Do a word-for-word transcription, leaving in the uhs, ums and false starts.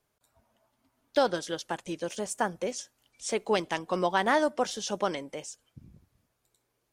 Todos los partidos restantes se cuentan como ganado por sus oponentes.